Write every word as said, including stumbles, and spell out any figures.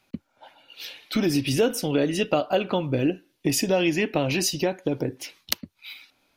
Tous les épisodes sont réalisés par Al Campbell et scénarisés par Jessica Knappett.